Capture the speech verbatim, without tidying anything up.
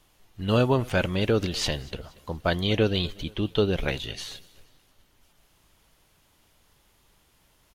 Nuevo enfermero del centro, compañero de instituto de Reyes.